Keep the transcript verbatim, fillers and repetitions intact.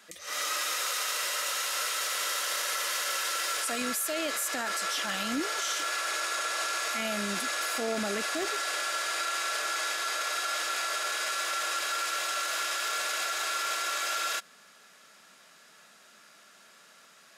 So you'll see it start to change and form a liquid.